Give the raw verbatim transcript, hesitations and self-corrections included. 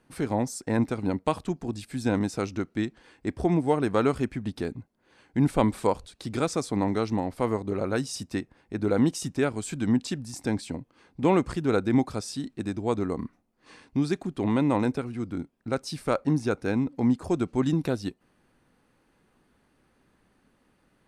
conférence et intervient partout pour diffuser un message de paix et promouvoir les valeurs républicaines. Une femme forte qui, grâce à son engagement en faveur de la laïcité et de la mixité, a reçu de multiples distinctions, dont le prix de la démocratie et des droits de l'homme. Nous écoutons maintenant l'interview de Latifa Imziaten au micro de Pauline Casier.